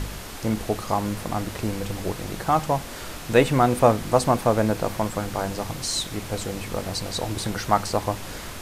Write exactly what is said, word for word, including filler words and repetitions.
im Programm von Ambiclean mit dem roten Indikator. Welche man, was man verwendet davon von den beiden Sachen ist wie persönlich überlassen. Das ist auch ein bisschen Geschmackssache.